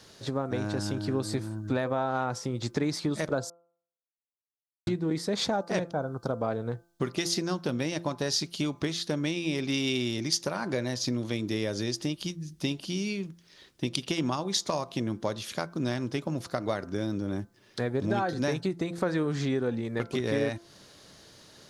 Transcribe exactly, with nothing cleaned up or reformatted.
ativamente, ah. assim, que você leva, assim, de três quilos é... pra cima. Isso é chato, é, né, cara, no trabalho, né? Porque senão também acontece que o peixe também, ele, ele estraga, né, se não vender. Às vezes tem que, tem que, tem que queimar o estoque, não pode ficar, né, não tem como ficar guardando, né? É verdade, Muito, né? Tem, que, tem que fazer o giro ali, né? Porque, Porque é...